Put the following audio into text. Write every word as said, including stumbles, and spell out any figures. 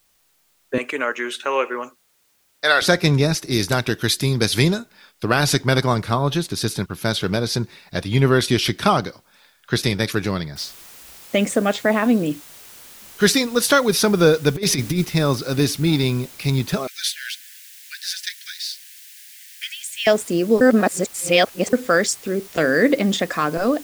Thank you, Narjust. Hello, everyone. And our second guest is Doctor Christine Besvina, thoracic medical oncologist, assistant professor of medicine at the University of Chicago. Christine, thanks for joining us. Thanks so much for having me. Christine, let's start with some of the, the basic details of this meeting. Can you tell our listeners, when does this take place? N A C L C will run Sales first through third in Chicago,